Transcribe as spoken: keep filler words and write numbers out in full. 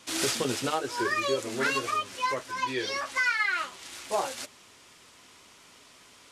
This one is not as good. We do have a little bit of an obstructed view. But